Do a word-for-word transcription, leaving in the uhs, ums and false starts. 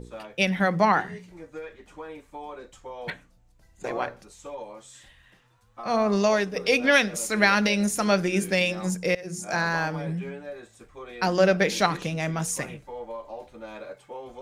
So in her bar. You can convert your twenty-four to twelve. Say what? The source. Oh Lord, the ignorance surrounding some of these things is um, a little bit shocking, I must say.